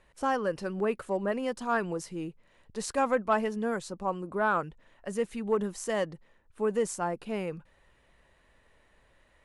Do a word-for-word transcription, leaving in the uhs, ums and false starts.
Silent and wakeful many a time was he, discovered by his nurse upon the ground, as if he would have said, For this I came.